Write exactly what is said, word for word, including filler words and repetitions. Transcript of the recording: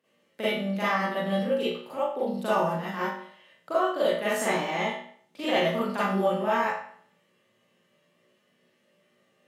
เป็นการดำเนินธุรกิจครบวงจรนะคะก็เกิดกระแสที่หลายๆคนกังวลว่า